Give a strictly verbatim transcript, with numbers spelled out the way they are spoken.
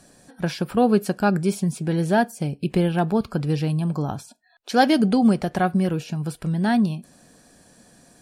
расшифровывается как десенсибилизация и переработка движением глаз. Человек думает о травмирующем воспоминании